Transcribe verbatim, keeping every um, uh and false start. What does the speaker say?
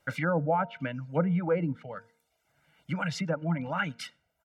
If you're a watchman, what are you waiting for? You want to see that morning light.